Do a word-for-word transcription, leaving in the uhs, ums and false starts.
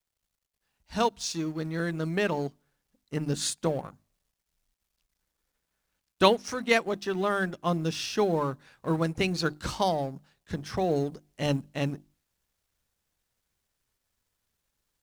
helps you when you're in the middle in the storm. Don't forget what you learned on the shore or when things are calm, controlled, and, and